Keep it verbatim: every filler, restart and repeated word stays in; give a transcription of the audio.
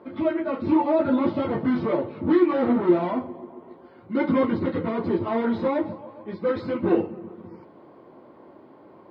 Claiming that through all the lost tribe of Israel, we know who we are. Make no mistake about it. Our resolve is very simple.